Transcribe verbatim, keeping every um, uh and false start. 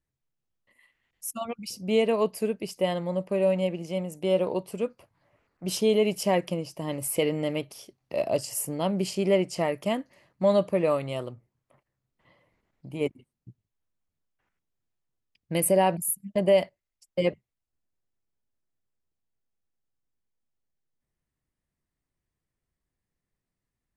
Sonra bir, bir yere oturup işte yani Monopoly oynayabileceğimiz bir yere oturup bir şeyler içerken işte hani serinlemek e, açısından bir şeyler içerken Monopoly oynayalım diye. Mesela biz seninle de işte,